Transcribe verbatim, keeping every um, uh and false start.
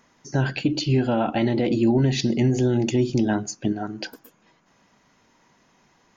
ist nach Kythira, einer der Ionischen Inseln Griechenlands, benannt.